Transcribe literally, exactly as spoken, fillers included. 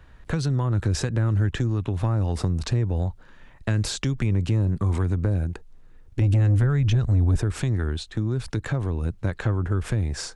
Cousin Monica set down her two little vials on the table, and stooping again over the bed, began very gently with her fingers to lift the coverlet that covered her face.